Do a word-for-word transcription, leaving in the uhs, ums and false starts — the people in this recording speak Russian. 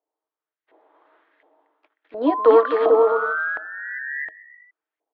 Не дождь.